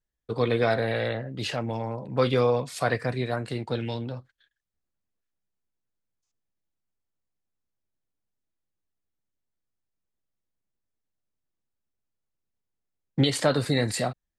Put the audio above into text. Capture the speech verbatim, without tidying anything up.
collegare, diciamo, voglio fare carriera anche in quel mondo. Mi è stato finanziato.